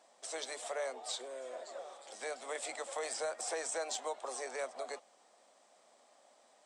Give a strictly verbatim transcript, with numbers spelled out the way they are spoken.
Coisas diferentes. O presidente do Benfica foi seis anos meu presidente, nunca